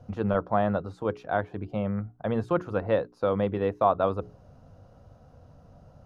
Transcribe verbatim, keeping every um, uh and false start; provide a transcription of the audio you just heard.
in their plan that the Switch actually became... I mean, the Switch was a hit, so maybe they thought that was a